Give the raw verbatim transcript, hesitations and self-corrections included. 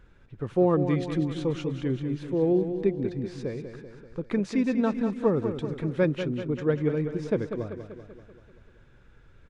He performed these two social duties for old dignity's sake, but conceded nothing further to the conventions which regulate the civic life.